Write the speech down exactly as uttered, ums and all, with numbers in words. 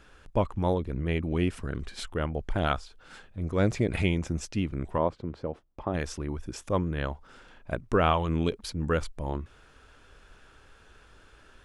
Buck Mulligan made way for him to scramble past, and glancing at Haines and Stephen, crossed himself piously with his thumbnail at brow and lips and breastbone.